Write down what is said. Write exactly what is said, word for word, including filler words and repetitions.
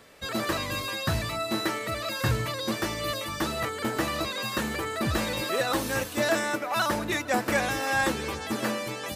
يا ونركب عودي دكان